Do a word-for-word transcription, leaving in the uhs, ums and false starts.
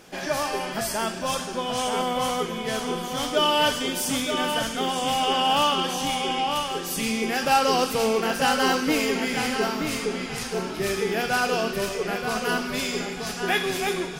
تصور کن یه روز جدا از این سینه زناشی، سینه برا تو نزنم میمیرم، گریه برا تو نکنم میمیرم. بگو بگو